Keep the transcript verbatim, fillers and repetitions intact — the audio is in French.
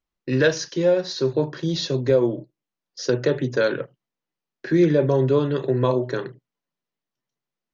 L'Askia se replie sur Gao, sa capitale, puis l'abandonne aux Marocains.